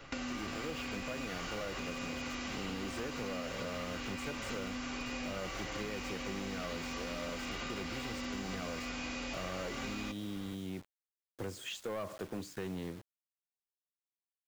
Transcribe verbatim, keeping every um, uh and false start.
И продажи компания была это возможно. И из-за этого э, концепция э, предприятия поменялась, э, структура бизнеса поменялась. Э, и просуществовав в таком состоянии